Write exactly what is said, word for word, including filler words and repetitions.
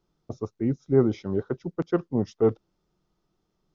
состоит в следующем. Я хочу подчеркнуть, что это